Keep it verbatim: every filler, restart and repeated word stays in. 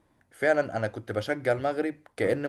فعلا انا كنت بشجع المغرب كأن